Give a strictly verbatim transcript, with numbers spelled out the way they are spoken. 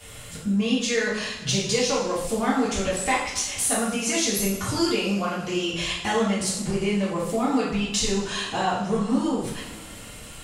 major judicial reform which would affect some of these issues, including one of the elements within the reform would be to uh, remove